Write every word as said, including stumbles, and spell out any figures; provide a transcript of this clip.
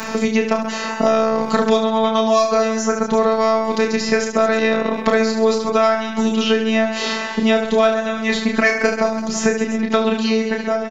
в виде там э, карбонового налога, из-за которого вот эти все старые производства, да, они будут уже не, не актуальны на внешних рынках, там, с этими металлургией и так далее.